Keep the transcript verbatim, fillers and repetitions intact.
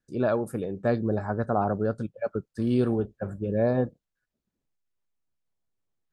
تقيلة قوي في الإنتاج، من الحاجات العربيات اللي هي بتطير والتفجيرات.